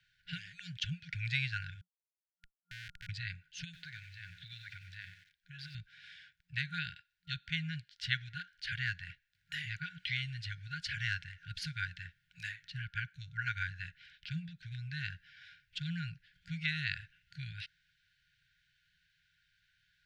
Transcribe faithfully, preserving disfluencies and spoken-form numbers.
한국은 전부 경쟁이잖아요. 경쟁, 수학도 경쟁, 국어도 경쟁. 그래서 내가 옆에 있는 쟤보다 잘해야 돼. 내가 뒤에 있는 쟤보다 잘해야 돼. 앞서가야 돼. 네, 쟤를 밟고 올라가야 돼. 전부 그건데 저는 그게 그